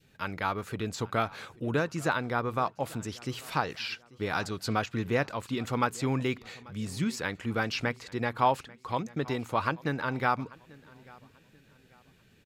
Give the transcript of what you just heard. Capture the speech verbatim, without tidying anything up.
Angabe für den Zucker. Oder diese Angabe war offensichtlich falsch. Wer also zum Beispiel Wert auf die Information legt, wie süß ein Glühwein schmeckt, den er kauft, kommt mit den vorhandenen Angaben